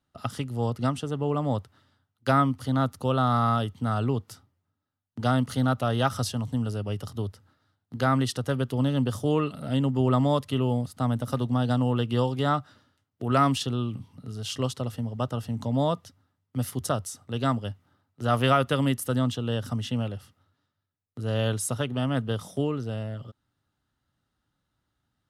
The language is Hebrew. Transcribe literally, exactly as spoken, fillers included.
הכי גבוהות, גם שזה באולמות. גם מבחינת כל ההתנהלות, גם מבחינת היחס שנותנים לזה בהתאחדות. גם להשתתף בטורנירים בחול, היינו באולמות, כאילו, סתם, את אחת דוגמה, הגענו לגיאורגיה, אולם של איזה שלושת אלפים, ארבעת אלפים קומות, מפוצץ, לגמרי. זה אווירה יותר מאצטדיון של חמישים אלף. זה לשחק באמת בחול, זה...